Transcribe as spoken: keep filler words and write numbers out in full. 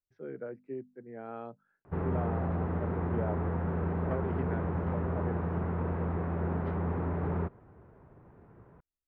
eso era el que tenía la batería original.